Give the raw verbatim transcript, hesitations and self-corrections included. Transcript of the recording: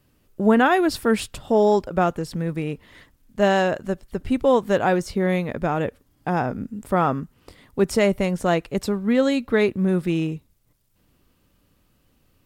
when I was first told about this movie, the the, the people that I was hearing about it um, from would say things like, it's a really great movie